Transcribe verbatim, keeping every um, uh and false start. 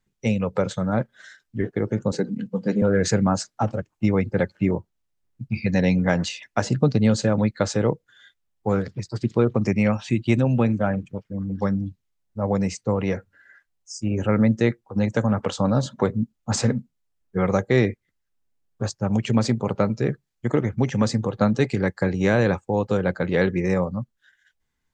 en lo personal, yo creo que el, conce- el contenido debe ser más atractivo e interactivo y que genere enganche. Así el contenido sea muy casero, pues estos tipos de contenido, si tiene un buen gancho, un buen, una buena historia, si realmente conecta con las personas, pues hacer, de verdad que hasta mucho más importante, yo creo que es mucho más importante que la calidad de la foto, de la calidad del video, ¿no?